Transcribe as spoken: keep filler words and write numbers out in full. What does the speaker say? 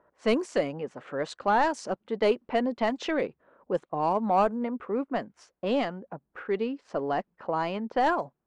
Sing Sing is a first-class, up-to-date penitentiary with all modern improvements and a pretty select clientele.